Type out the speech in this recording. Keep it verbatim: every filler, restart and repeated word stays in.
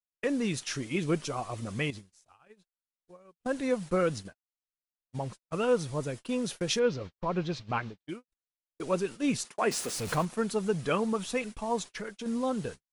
In these trees, which are of an amazing size, were plenty of birds' nests. Amongst others was a king's fishers of prodigious magnitude. It was at least twice the circumference of the dome of Saint Paul's Church in London,